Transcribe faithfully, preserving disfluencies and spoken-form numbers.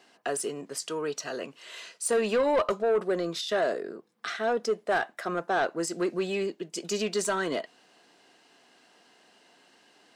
as in the storytelling. So your award-winning show, how did that come about? Was it, were you, did you design it?